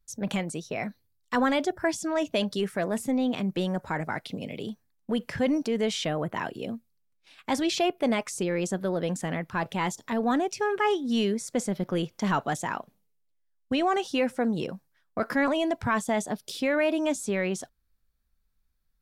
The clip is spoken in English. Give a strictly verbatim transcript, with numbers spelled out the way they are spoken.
Mackenzie here. I wanted to personally thank you for listening and being a part of our community. We couldn't do this show without you. As we shape the next series of the Living Centered podcast, I wanted to invite you specifically to help us out. We want to hear from you. We're currently in the process of curating a series